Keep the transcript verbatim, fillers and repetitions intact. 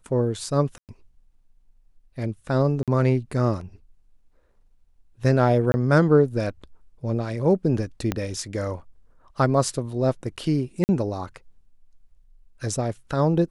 for something and found the money gone. Then I remembered that when I opened it two days ago, I must have left the key in the lock. As I found it